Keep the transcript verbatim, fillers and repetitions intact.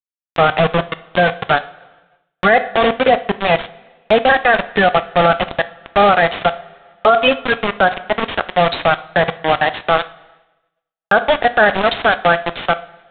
Red oli pidetty mies. Ei käynyt työmatkoilla että baareissa, vaan viihtyisiltaan omissa oloissaan töihuoneistaan. Hän epäili jossain vaiheessa,